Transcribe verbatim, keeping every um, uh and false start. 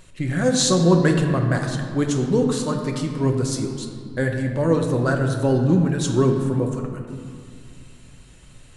He has someone make him a mask, which looks like the Keeper of the Seals, and he borrows the latter's voluminous robe from a footman.